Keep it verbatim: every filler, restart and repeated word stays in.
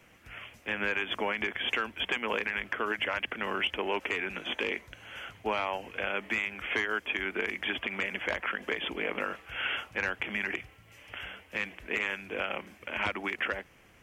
and that is going to st- stimulate and encourage entrepreneurs to locate in the state while uh, being fair to the existing manufacturing base that we have in our in our community. And and um, how do we attract